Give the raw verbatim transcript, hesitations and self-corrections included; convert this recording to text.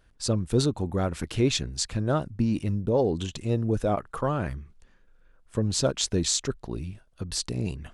Some physical gratifications cannot be indulged in without crime. From such they strictly abstain.